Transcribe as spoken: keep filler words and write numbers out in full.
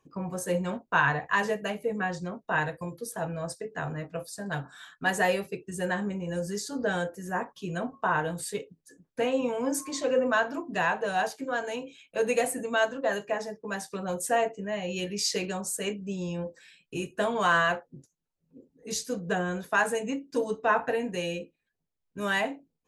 como vocês não param. A gente da enfermagem não para, como tu sabe, no hospital, né? Profissional. Mas aí eu fico dizendo às meninas, os estudantes aqui não param. Tem uns que chegam de madrugada, eu acho que não é nem... Eu digo assim de madrugada, porque a gente começa o plantão de sete, né? E eles chegam cedinho e estão lá estudando, fazem de tudo para aprender, não é?